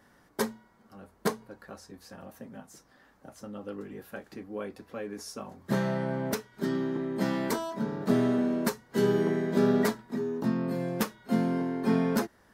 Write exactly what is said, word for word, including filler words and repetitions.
kind of percussive sound. I think that's that's another really effective way to play this song.